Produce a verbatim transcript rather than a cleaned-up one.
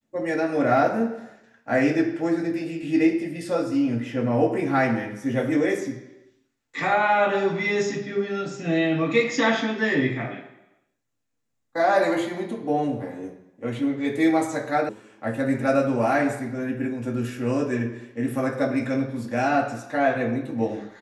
com a minha namorada, aí depois eu entendi direito e vi sozinho, que chama Oppenheimer. Você já viu esse? Cara, eu vi esse filme no cinema. O que, que você achou dele, cara? Cara, eu achei muito bom, velho. Eu achei ele tem uma sacada, aquela entrada do Einstein, quando ele pergunta do Schroeder, ele fala que tá brincando com os gatos. Cara, é muito bom.